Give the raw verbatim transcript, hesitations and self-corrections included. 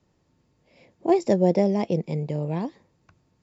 what is the weather like in Andorra